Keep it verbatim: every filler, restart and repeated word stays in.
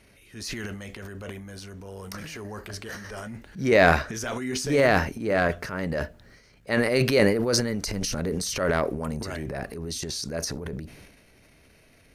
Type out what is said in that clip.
who's here to make everybody miserable and make sure work is getting done. Yeah. Is that what you're saying? Yeah, yeah, kind of. And again, it wasn't intentional. I didn't start out wanting to right. do that. It was just, that's what it became.